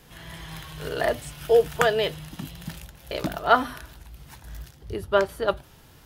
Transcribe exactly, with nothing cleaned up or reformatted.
Let's open it. ए बाबा, इस बात से अब